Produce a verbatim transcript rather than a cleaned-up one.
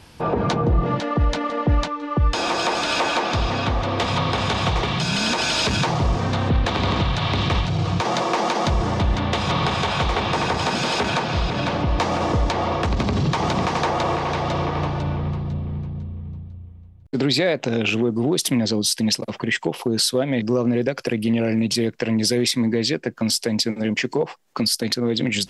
Друзья, это «Живой гвоздь». Меня зовут Станислав Крючков, и с вами главный редактор и генеральный директор независимой газеты Константин Ремчуков. Константин Владимирович,